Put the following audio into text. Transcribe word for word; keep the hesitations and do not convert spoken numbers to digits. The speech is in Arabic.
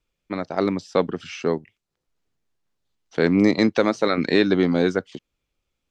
ما انا اتعلم الصبر في الشغل. فاهمني؟ انت مثلا ايه اللي بيميزك في